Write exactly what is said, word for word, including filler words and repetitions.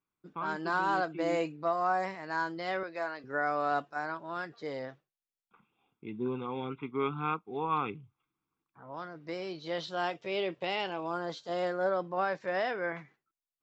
I'm not a big boy, and I'm never gonna grow up. I don't want to. You do not want to grow up? Why? I want to be just like Peter Pan. I want to stay a little boy forever.